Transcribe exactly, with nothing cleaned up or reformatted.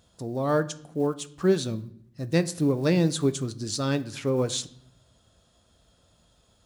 The large quartz prism, and thence through a lens which was designed to throw us